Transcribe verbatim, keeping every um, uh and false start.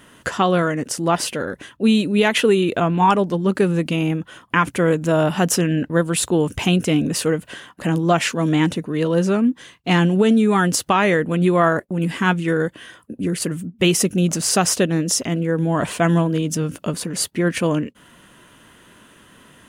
color and its luster. We we actually uh, modeled the look of the game after the Hudson River School of Painting, this sort of kind of lush romantic realism. And when you are inspired, when you are when you have your your sort of basic needs of sustenance and your more ephemeral needs of, of sort of spiritual and